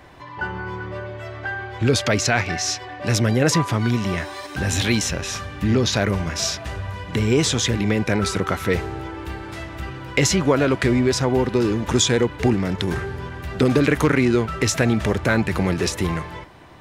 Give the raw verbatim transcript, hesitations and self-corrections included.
Los paisajes, las mañanas en familia, las risas, los aromas. De eso se alimenta nuestro café. Es igual a lo que vives a bordo de un crucero Pullman Tour, donde el recorrido es tan importante como el destino.